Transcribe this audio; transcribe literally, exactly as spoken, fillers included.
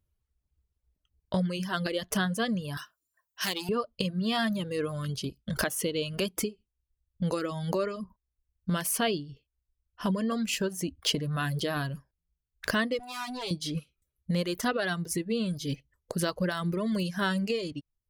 Omu ihanga rya Tanzania hariyo emyanya mirungi nka Serengeti, Ngorongoro, Masai hamwe n'omushozi Kilimanjaro. Kandi emyanya egi nereeta abarambuzi baingi kuza kurambura omu ihanga eri